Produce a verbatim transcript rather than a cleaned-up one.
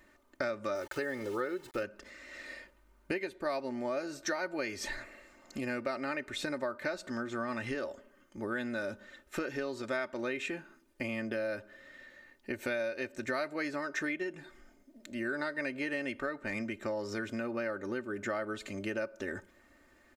of uh, clearing the roads, but biggest problem was driveways. You know, about ninety percent of our customers are on a hill. We're in the foothills of Appalachia, and uh, if uh, if the driveways aren't treated, you're not going to get any propane because there's no way our delivery drivers can get up there.